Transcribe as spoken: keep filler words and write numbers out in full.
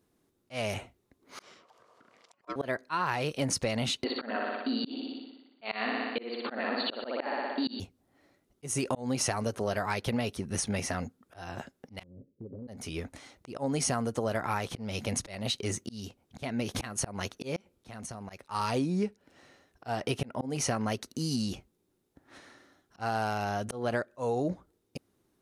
E. The letter I in Spanish is pronounced E, and it's pronounced just like that, E. It's the only sound that the letter I can make. This may sound uh, redundant to you. The only sound that the letter I can make in Spanish is E. Can't make can't sound like I, can't sound like I. Uh, it can only sound like E. Uh, the letter O